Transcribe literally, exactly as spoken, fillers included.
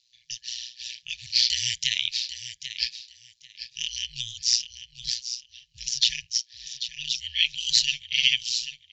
There, Dave, there, Dave. The landlords, the landlords. That's a chance. I was wondering also if